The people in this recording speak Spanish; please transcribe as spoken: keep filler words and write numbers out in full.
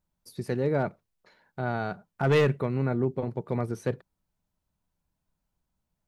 Si se llega a, a ver con una lupa un poco más de cerca